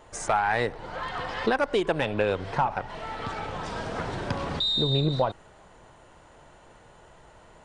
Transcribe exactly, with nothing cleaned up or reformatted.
ซ้ายแล้วก็ตีตำแหน่งเดิมครับลูกนี้บอล